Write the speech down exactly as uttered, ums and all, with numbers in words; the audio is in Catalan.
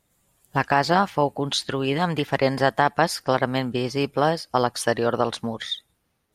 La casa fou construïda amb diferents etapes clarament visibles a l'exterior dels murs.